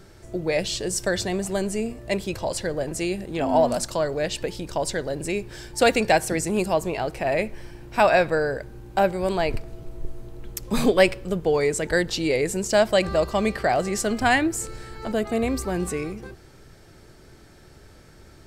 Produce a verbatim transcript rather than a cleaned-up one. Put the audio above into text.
Wish, his first name is Lindsay, and he calls her Lindsay. You know, mm. all of us call her Wish, but he calls her Lindsay. So I think that's the reason he calls me L K. However, everyone like, like the boys, like our G As and stuff, like they'll call me Krause sometimes. I'll be like, my name's Lindsay.